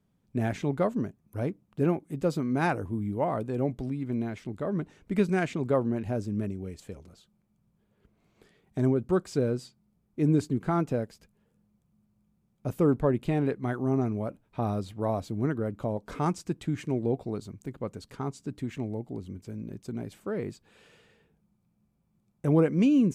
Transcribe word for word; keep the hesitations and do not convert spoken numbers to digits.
national government, right? They don't, it doesn't matter who you are. They don't believe in national government because national government has in many ways failed us. And what Brooks says, in this new context, a third-party candidate might run on what Haas, Ross, and Winograd call constitutional localism. Think about this, constitutional localism. It's, an, it's a nice phrase. And what it means